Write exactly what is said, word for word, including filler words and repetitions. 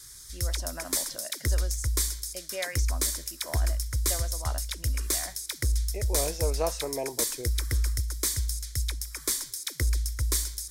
you were so amenable to it? Because it was a very small group of people, and it, there was a lot of community there. It was. I was also amenable to it.